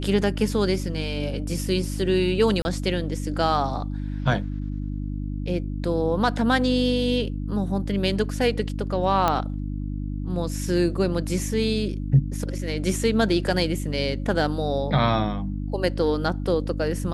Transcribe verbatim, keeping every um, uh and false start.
できるだけそうですね、自炊するようにはしてるんですが、はい。えっと、まあ、たまに、もう本当にめんどくさい時とかは、もうすごいもう自炊、そうですね、自炊までいかないですね。ただもう、ああ。米と納豆とかで済ま